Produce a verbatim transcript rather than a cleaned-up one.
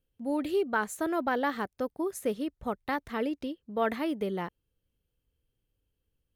ବୁଢ଼ୀ ବାସନବାଲା ହାତକୁ ସେହି ଫଟା ଥାଳିଟି ବଢ଼ାଇ ଦେଲା ।